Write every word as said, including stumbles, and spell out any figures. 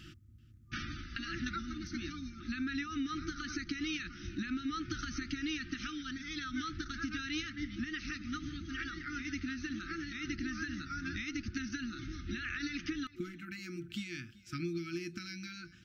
لما اليوم منطقة سكنية لما منطقة سكنية تحول إلى منطقة تجارية لنا حق نضرب في العلم. ايدك نزلها ايدك نزلها ايدك تنزلها لا على الكل. குவைட்டுடைய முக்கிய சமூக வலைத்தளங்கள்